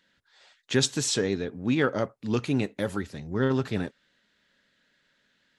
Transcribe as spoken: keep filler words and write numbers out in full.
just to say that we are up looking at everything. We're looking at